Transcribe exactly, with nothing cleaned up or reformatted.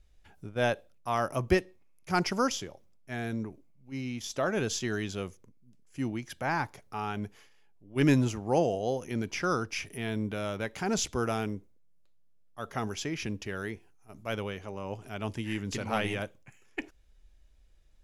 that are a bit controversial. And we started a series of a few weeks back on women's role in the church, and uh, that kind of spurred on our conversation, Terry. Uh, by the way, hello. I don't think you even Good said morning. Hi yet.